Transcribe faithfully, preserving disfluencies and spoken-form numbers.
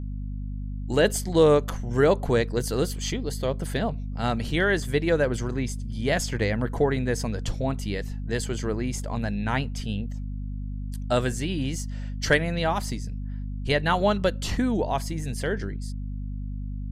let's look real quick. Let's let's shoot. Let's throw up the film. Um, here is video that was released yesterday. I'm recording this on the twentieth. This was released on the nineteenth of Aziz training in the offseason. He had not one but two offseason surgeries.